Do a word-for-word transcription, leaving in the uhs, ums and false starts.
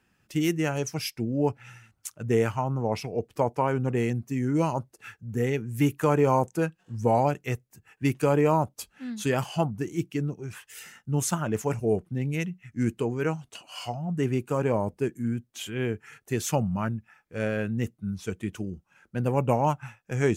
tid. Jeg forsto det han var så opptatt av under det intervjuet, at det vikariatet var et vikariat. Mm. Så jeg hadde ikke no, noe særlig forhåpninger utover å ha det vikariatet ut uh, til sommeren uh, nitten syttito. Men det var da høy,